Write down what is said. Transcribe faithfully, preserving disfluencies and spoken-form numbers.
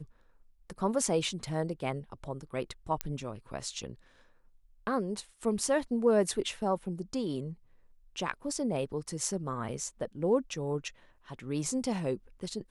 the conversation turned again upon the great Popenjoy question, and from certain words which fell from the Dean, Jack was enabled to surmise that Lord George had reason to hope that an